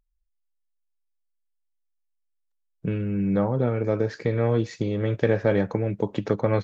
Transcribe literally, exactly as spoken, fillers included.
Mm, no, la verdad es que no, y sí me interesaría como un poquito conocer